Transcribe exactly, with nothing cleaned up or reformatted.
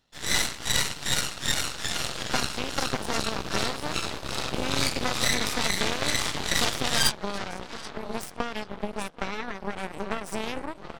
Agora, o espírito do Natal, agora em dezembro,